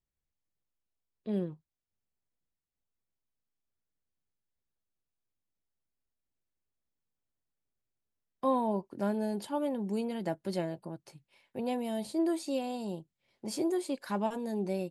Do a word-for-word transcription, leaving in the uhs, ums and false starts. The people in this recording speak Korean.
응. 어, 나는 처음에는 무인으로 나쁘지 않을 것 같아. 왜냐면 신도시에, 근데 신도시 가봤는데